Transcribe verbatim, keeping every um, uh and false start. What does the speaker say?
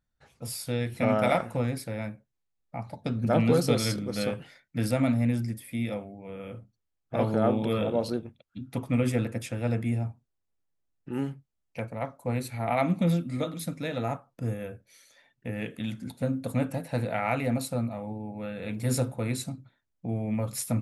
بس ف كانت ألعاب كويسة يعني. أعتقد كانت ألعاب كويسة بالنسبة بس بس لل... للزمن هي نزلت فيه، أو اه كانت ألعاب أو كانت ألعاب عظيمة. التكنولوجيا اللي كانت شغالة بيها. مم. كانت ألعاب كويسة على ممكن دلوقتي مثلا تلاقي الألعاب آه، آه، التقنية بتاعتها عالية مثلا، أو أجهزة كويسة، وما